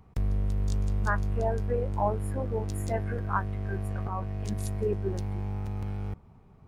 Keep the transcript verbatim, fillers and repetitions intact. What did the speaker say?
McKelvey also wrote several articles about instability.